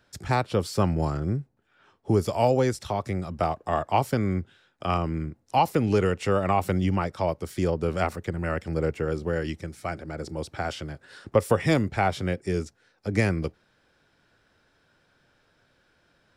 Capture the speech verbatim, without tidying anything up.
patch of someone who is always talking about art, often um, often literature, and often you might call it the field of African-American literature is where you can find him at his most passionate. But for him, passionate is, again, the